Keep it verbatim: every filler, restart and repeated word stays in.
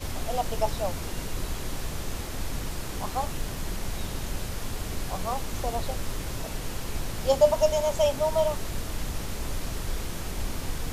en la aplicación. Ajá. Ajá, cero, cero. ¿Y este por qué tiene seis números?